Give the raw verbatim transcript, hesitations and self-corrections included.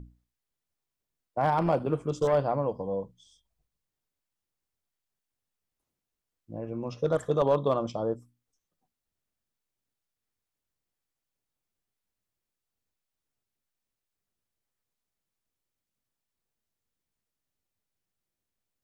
لا يا عم، اديله فلوس وهو يتعامل وخلاص. يعني المشكلة في كده برضه، انا مش عارف.